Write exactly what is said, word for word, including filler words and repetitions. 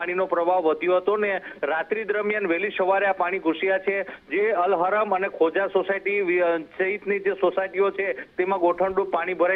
પાણીનો પ્રવાહ વધ્યો હતો ને રાત્રિ દરમિયાન વહેલી સવારે આ પાણી ઘૂસ્યા છે. જે અલ હરમ અને ખોજા સોસાયટી સહિતની જે સોસાયટીઓ છે તેમાં ગોઠણરૂપ પાણી ભરાય